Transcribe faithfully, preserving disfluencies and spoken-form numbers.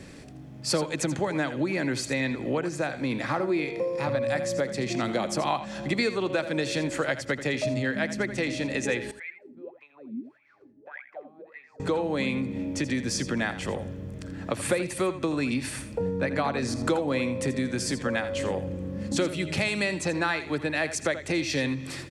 So it's important that we understand, what does that mean? How do we have an expectation on God? So I'll, I'll give you a little definition for expectation here. Expectation is a faith-filled belief that God is going to do the supernatural. A faith-filled belief that God is going to do the supernatural. So if you came in tonight with an expectation